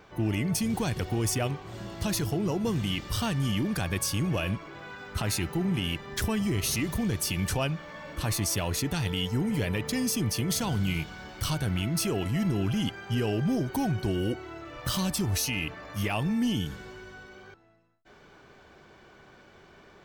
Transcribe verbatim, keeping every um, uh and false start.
古灵精怪的郭襄，她是《红楼梦》里叛逆勇敢的晴雯，她是宫里穿越时空的晴川，她是《小时代》里永远的真性情少女，她的名就与努力有目共睹，她就是杨幂。